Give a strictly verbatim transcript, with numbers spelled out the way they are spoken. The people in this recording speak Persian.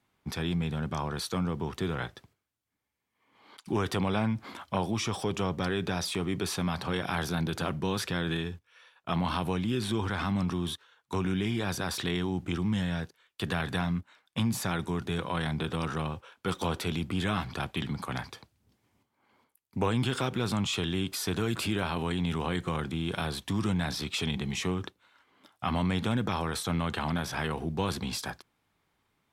کلانتری میدان بهارستان را به عهده دارد. او احتمالاً آغوش خود را برای دستیابی به سمت‌های ارزنده‌تر باز کرده، اما حوالی ظهر همان روز گلوله‌ای از اسلحه او بیرون می‌آید که در دم این سرگرد آینده‌دار را به قاتلی بی‌رحم تبدیل می‌کند. با اینکه قبل از آن شلیک صدای تیر هوایی نیروهای گاردی از دور و نزدیک شنیده می‌شد، اما میدان بهارستان ناگهان از هیاهو باز می‌ایستد.